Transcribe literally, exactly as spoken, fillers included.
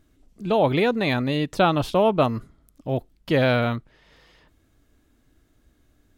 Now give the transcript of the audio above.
lagledningen, i tränarstaben och eh,